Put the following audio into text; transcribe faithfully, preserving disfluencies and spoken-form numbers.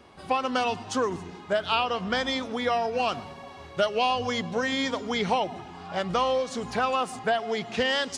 Fundamental truth that out of many we are one, that while we breathe, we hope, and those who tell us that we can't